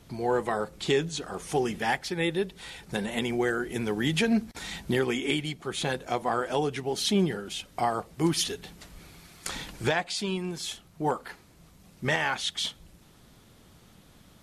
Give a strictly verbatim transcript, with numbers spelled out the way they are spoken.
More of our kids are fully vaccinated than anywhere in the region. Nearly eighty percent of our eligible seniors are boosted. Vaccines work. Masks